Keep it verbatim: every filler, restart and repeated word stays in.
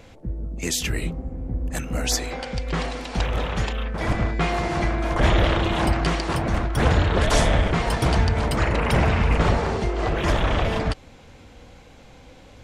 history, and mercy.